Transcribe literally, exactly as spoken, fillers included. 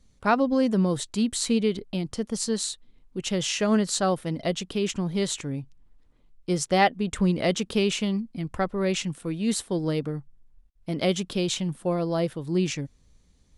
Probably the most deep-seated antithesis which has shown itself in educational history is that between education in preparation for useful labor and education for a life of leisure.